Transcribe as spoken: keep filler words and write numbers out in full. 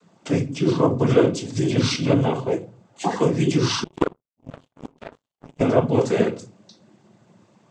Ты тихо, блядь, видишь, я нахуй. Тихо, видишь, не работает.